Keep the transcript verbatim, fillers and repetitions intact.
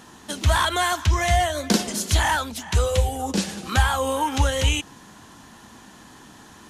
Bye, my friend, it's time to go my own way.